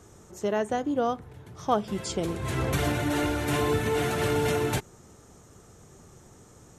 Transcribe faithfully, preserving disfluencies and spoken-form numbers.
رضوی را خواهید شنید.